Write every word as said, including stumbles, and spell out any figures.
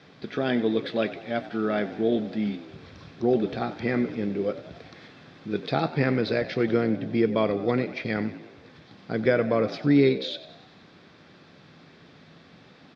The triangle looks like after I've rolled the rolled the top hem into it. The top hem is actually going to be about a one inch hem. I've got about a three eighths